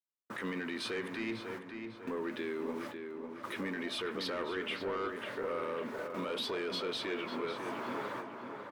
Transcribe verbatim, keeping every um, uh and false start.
community safety, where we do community service outreach work, uh, mostly associated with